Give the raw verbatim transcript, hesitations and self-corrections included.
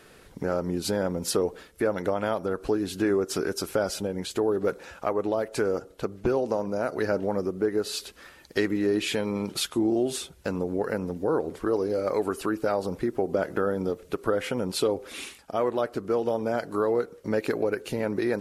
uh, museum. And so if you haven't gone out there, please do. It's a, it's a fascinating story. But I would like to, to build on that. We had one of the biggest aviation schools in the in the world, really, uh, over three thousand people back during the Depression. And so I would like to build on that, grow it, make it what it can be. And